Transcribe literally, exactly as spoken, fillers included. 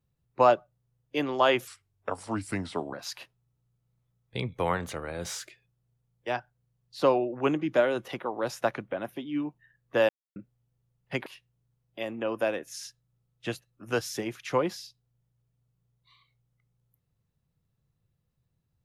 But in life, everything's a risk. Being born is a risk. Yeah. So wouldn't it be better to take a risk that could benefit you than take and know that it's just the safe choice?